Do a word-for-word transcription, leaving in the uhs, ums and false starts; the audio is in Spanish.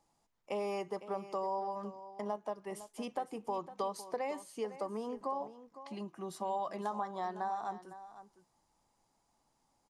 Eh, de pronto en la tardecita, tipo dos tres si es domingo, que incluso en la mañana antes